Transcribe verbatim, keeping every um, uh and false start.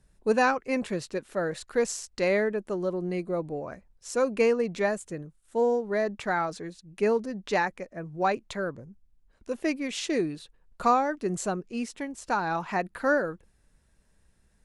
Without interest at first, Chris stared at the little Negro boy, so gaily dressed in full red trousers, gilded jacket, and white turban. The figure's shoes, carved in some Eastern style, had curved